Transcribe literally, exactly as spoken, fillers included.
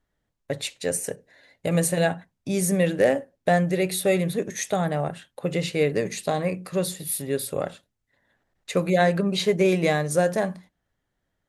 açıkçası. Ya mesela İzmir'de ben direkt söyleyeyim size üç tane var. Kocaşehir'de üç tane CrossFit stüdyosu var. Çok yaygın bir şey değil yani. Zaten